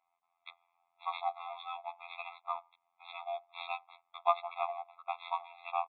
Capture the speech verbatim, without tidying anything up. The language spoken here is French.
soixante-onze route de Célestat, zéro sept trois cent quarante quatre cent dix Gap.